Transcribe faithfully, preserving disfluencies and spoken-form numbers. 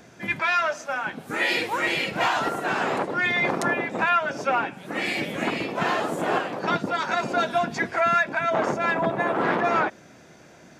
Free Palestine! Free, free Palestine! Free, free Palestine! Free, free Palestine! Hassa, Hassa, don't you cry! Palestine will never die!